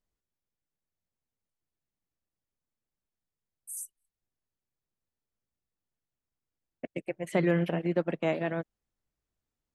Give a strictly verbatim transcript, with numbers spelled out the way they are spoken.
Así que me salió un ratito porque ganó.